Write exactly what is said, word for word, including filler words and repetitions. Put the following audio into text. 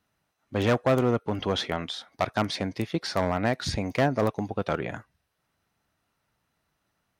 Vegeu quadre de puntuacions, per camps científics en l'annex cinquè de la convocatòria.